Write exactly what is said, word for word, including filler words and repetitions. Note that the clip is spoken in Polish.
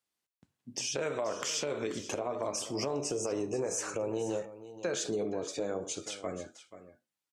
Drzewa, krzewy i trawa, służące za jedyne schronienie, też nie ułatwiają przetrwania.